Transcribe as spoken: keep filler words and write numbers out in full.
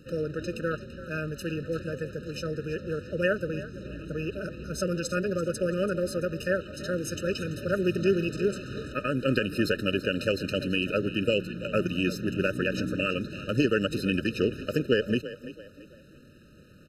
In particular, um, it's really important, I think, that we show that we, we're aware, that we that we uh, have some understanding about what's going on, and also that we care. It's a terrible situation, and whatever we can do, we need to do it. I'm, I'm Danny Cusack, and I live down in Kelso, County Meath. I would be involved over the years with, with Afri Action from Ireland. I'm here very much as an individual. I think we're